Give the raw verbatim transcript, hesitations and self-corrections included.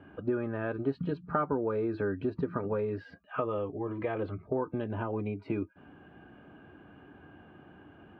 doing that, and just, just proper ways, or just different ways, how the Word of God is important and how we need to